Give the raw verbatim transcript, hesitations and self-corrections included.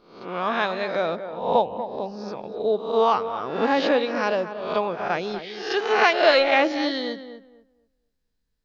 然后还有那个凤凤是什么？我不忘了，我不太确定它的中文翻译。这三个应该是